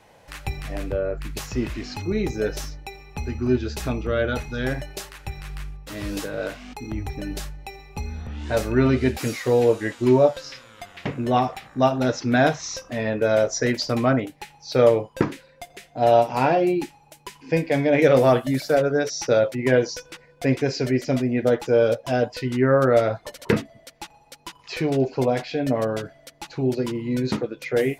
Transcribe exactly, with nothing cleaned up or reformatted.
And uh, if you can see, if you squeeze this, the glue just comes right up there, and uh, you can have really good control of your glue ups, a lot, lot less mess, and uh, save some money. So uh, I think I'm gonna get a lot of use out of this. Uh, if you guys think this would be something you'd like to add to your uh, tool collection or tools that you use for the trade,